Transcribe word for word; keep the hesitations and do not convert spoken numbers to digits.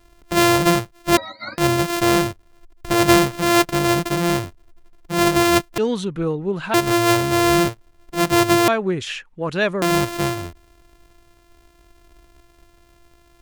Ilzabil will have I wish, whatever.